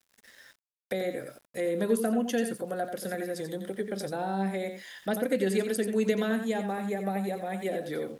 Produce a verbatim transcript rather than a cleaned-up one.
Pero eh, me gusta mucho eso, como la personalización de un propio personaje, más porque yo siempre soy muy de magia, magia, magia, magia, yo